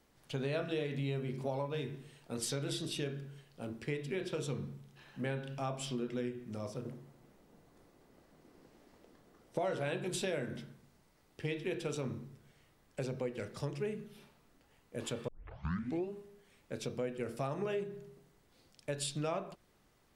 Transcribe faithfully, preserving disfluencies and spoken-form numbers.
To them, the idea of equality and citizenship and patriotism meant absolutely nothing. As far as I'm concerned, patriotism is about your country, it's about people, it's about your family. It's not